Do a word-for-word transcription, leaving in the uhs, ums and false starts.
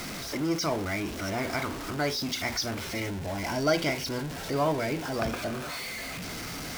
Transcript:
I mean, it's alright, but I, I don't, I'm not a huge X-Men fanboy. I like X-Men. They're alright. I like them.